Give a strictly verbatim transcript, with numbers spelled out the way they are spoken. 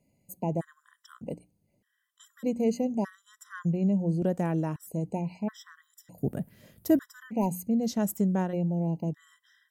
بدنمون انجام بدیم. مدیتیشن برای تمرین حضور در لحظه در هر شرایطی خوبه. چه به طور رسمی نشستین برای مراقبه